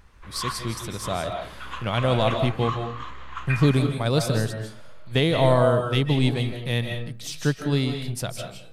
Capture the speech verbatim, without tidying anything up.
Six weeks to decide. You know, I know a lot of people, including my listeners, they are they believing in strictly conception.